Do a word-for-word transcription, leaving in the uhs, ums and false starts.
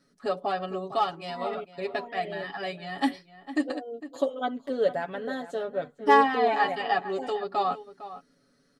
เผื่อพลอยมันรู้ก่อนไงใช่ว่าแบบเฮ้ยแปลกๆนะอะไรเงี้ย เออคนวันเกิดอ่ะมันน่าจะแบบใช่รู้ตัวแหละอาจจะแอบรู้ตัวไปก่อน